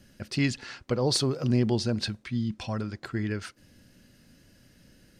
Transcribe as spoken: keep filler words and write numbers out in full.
N F Ts, but also enables them to be part of the creative